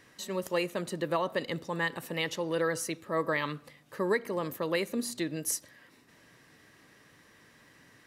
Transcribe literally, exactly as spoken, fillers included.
with Latham to develop and implement a financial literacy program, curriculum for Latham students